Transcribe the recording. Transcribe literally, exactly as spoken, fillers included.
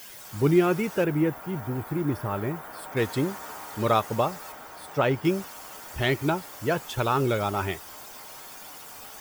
बुनियादी तरबियत की दूसरी मिसालें स्ट्रेचिंग, मुराकबा, स्ट्राइकिंग, फेंकना या छलांग लगाना हैं।